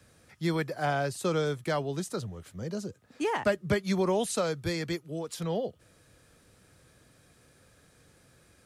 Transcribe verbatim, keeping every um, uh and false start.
you would uh, sort of go, well, this doesn't work for me, does it? Yeah. But but you would also be a bit warts and all.